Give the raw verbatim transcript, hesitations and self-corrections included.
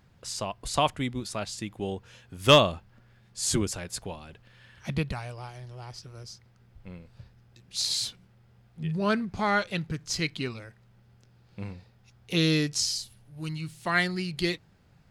so- soft reboot slash sequel, The Suicide Squad. I did die a lot in The Last of Us. Mm. Yeah. One part in particular, mm. it's when you finally get